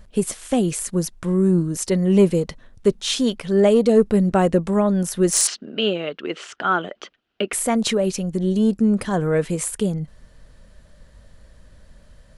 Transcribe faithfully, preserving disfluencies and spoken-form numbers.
His face was bruised and livid. The cheek laid open by the bronze was smeared with scarlet, accentuating the leaden colour of his skin.